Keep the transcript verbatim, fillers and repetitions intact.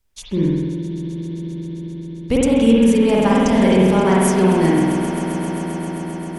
Bitte geben Sie mir weitere Informationen.